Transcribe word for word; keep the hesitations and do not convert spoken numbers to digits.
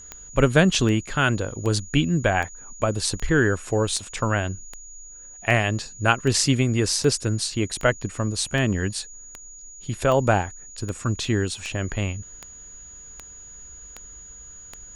But eventually Khanda was beaten back by the superior force of Turenne, and, not receiving the assistance he expected from the Spaniards, he fell back to the frontiers of Champagne.